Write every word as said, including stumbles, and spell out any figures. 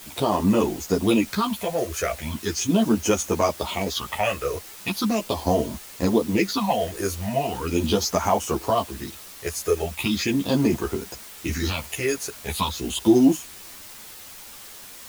Tom knows that when it comes to home shopping, it's never just about the house or condo. It's about the home. And what makes a home is more than just the house or property. It's the location and neighborhood. If you have kids, it's also schools,